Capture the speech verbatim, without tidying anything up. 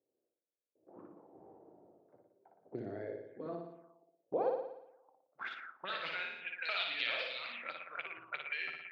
All right. Well, what?